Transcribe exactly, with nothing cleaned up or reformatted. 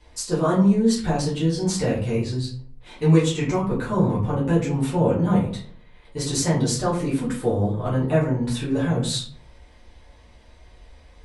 of unused passages and staircases, in which to drop a comb upon a bedroom floor at night is to send a stealthy footfall on an errand through the house.